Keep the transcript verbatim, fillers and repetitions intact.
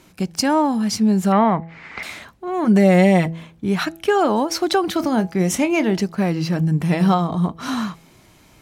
겠죠? 하시면서 어, 네. 이 학교, 소정초등학교의 생일을 축하해 주셨는데요.